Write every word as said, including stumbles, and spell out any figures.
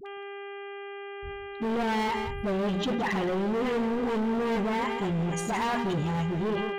لا يجب علينا أن ننظر أن نسعى في هذه